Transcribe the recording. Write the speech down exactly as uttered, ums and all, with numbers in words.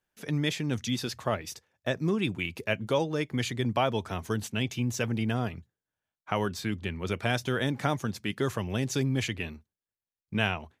and mission of Jesus Christ at Moody Week at Gull Lake, Michigan Bible Conference nineteen seventy-nine. Howard Sugden was a pastor and conference speaker from Lansing, Michigan. Now,